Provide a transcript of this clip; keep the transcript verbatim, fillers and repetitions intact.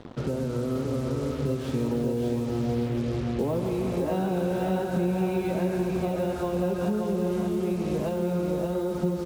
تنتشرون ومن آياته أن خلق لكم من أنفسكم